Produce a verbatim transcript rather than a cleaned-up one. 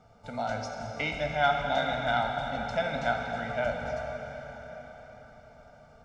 Optimized eight and a half, nine and a half, and ten and a half degree heads.